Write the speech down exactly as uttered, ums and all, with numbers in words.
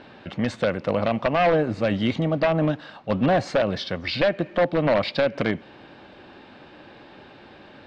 Місцеві телеграм-канали, за їхніми даними, одне селище вже підтоплено, а ще три